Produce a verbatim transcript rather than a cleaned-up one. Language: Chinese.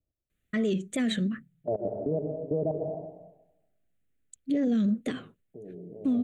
哪里叫什么？月浪岛。哦，